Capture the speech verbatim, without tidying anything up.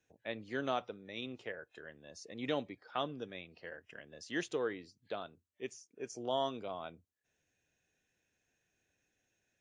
and you're not the main character in this, and you don't become the main character in this, your story's done. It's it's long gone.